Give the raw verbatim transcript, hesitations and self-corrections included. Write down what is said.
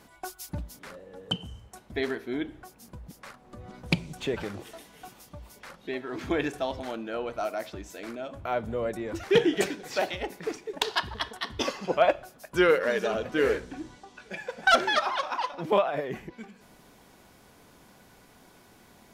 Favorite food? Chicken. Favorite way to tell someone no without actually saying no? I have no idea. You can say it. What? Do it right now, do it. Why?